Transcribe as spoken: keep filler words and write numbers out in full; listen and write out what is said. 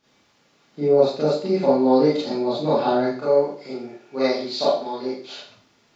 He was thirsty for knowledge and was not hierarchical in where he sought knowledge.